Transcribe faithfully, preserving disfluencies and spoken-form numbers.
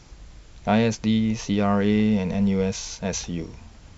I S D C R A and N U S S U